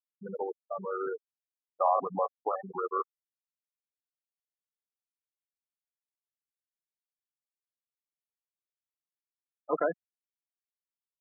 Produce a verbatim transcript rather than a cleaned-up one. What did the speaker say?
in the middle of summer. Dawn would love to play in the river. Okay.